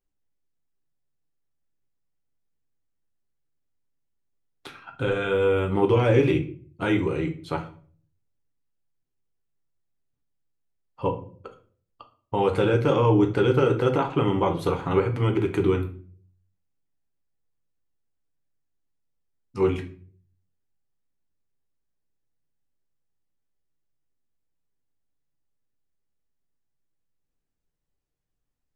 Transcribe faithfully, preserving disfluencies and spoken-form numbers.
آه موضوع عائلي. ايوه ايوه صح. هو هو ثلاثة اه والثلاثة الثلاثة احلى من بعض بصراحة. انا بحب ماجد الكدواني. قول لي.